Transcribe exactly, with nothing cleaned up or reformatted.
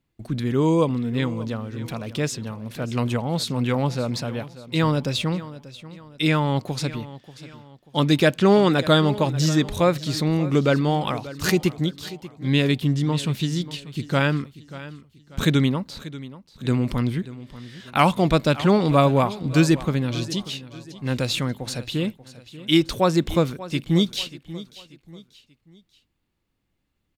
Beaucoup de vélo, à un moment donné, on va dire, je vais me faire la caisse, c'est-à-dire on va faire de l'endurance. L'endurance, ça va me servir et en natation et en course à pied. En décathlon, on a quand même encore dix épreuves qui sont globalement alors, très techniques, mais avec une dimension physique qui est quand même prédominante, de mon point de vue. Alors qu'en pentathlon, on va avoir deux épreuves énergétiques, natation et course à pied, et trois épreuves techniques